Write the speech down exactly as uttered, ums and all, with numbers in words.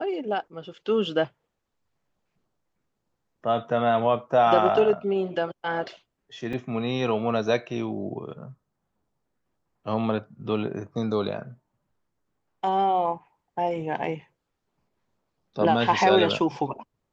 اي لا، ما شفتوش ده. طيب تمام، هو بتاع ده بطولة مين ده؟ مش عارف. شريف منير ومنى زكي، وهم دول الاثنين دول يعني. اه، ايوه ايوه. طب لا، ماشي، هحاول اسألي بقى. اشوفه بقى.